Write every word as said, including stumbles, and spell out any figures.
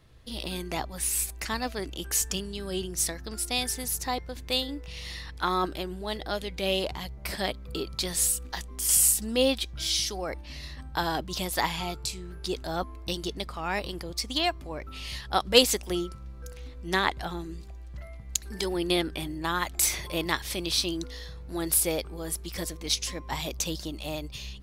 and that was kind of an extenuating circumstances type of thing. Um, and one other day I cut it just a smidge short uh, because I had to get up and get in the car and go to the airport. Uh, basically, not um, doing them and not and not finishing one set was because of this trip I had taken, and